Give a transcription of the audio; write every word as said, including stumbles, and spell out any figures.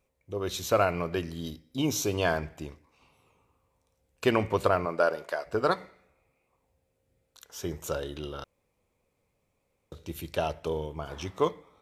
dove ci saranno degli insegnanti che non potranno andare in cattedra senza il certificato magico,